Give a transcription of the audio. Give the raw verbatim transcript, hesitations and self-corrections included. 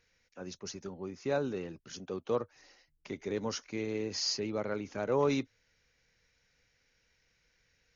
a disposición judicial del presunto autor, que creemos que se iba a realizar hoy.